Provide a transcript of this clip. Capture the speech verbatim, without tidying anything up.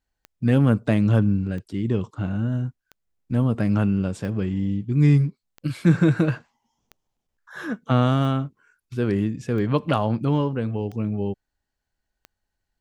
Nếu mà tàng hình là chỉ được hả? Nếu mà tàng hình là sẽ bị đứng yên. Ờ, sẽ bị sẽ bị bất động đúng không? Ràng buộc, ràng buộc.